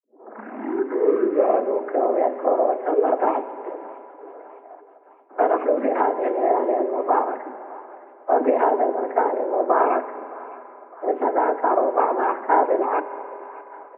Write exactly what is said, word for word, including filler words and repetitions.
فنحن في هذا الليالي المبارك وفي هذا المكان المبارك نتذاكر بعض أحكام العقل